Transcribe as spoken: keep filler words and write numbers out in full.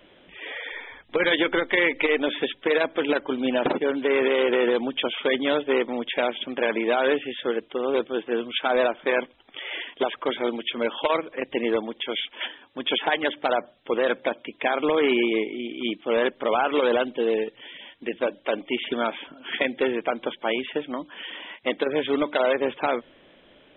Bueno, yo creo que, que nos espera pues la culminación de, de, de, de muchos sueños, de muchas realidades y sobre todo de, pues, de un saber hacer las cosas mucho mejor. He tenido muchos muchos años para poder practicarlo y, y, y poder probarlo delante de, de tantísimas gentes de tantos países, ¿no? Entonces uno cada vez está